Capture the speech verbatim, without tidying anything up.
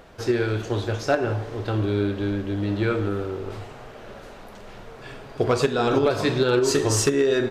C'est euh, transversal hein, en termes de, de, de médium. Euh, pour passer de l'un à l'autre. C'est